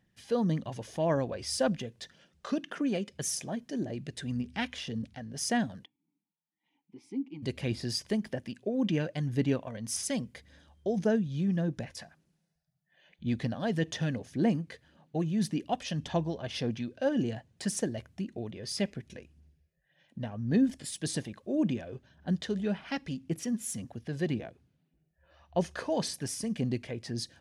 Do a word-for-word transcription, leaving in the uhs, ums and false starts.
Filming of a faraway subject could create a slight delay between the action and the sound. The sync indicators think that the audio and video are in sync, although you know better. You can either turn off link or use the option toggle I showed you earlier to select the audio separately. Now move the specific audio until you're happy it's in sync with the video. Of course, the sync indicators